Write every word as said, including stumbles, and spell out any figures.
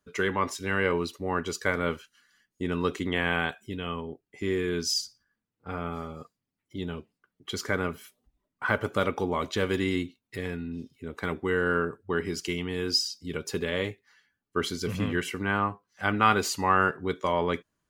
Draymond scenario was more just kind of, you know, looking at, you know, his, uh, you know, just kind of hypothetical longevity and, you know, kind of where, where his game is, you know, today versus a mm-hmm. few years from now. I'm not as smart with all like